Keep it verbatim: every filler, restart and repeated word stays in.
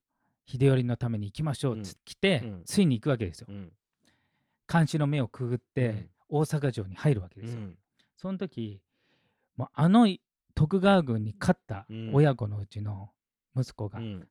秀頼のために行きましょうっつって来て、うん、ついに行くわけですよ、うん、監視の目をくぐって、うん、大阪城に入るわけですよ、うん、その時もうあの徳川軍に勝った親子のうちの息子が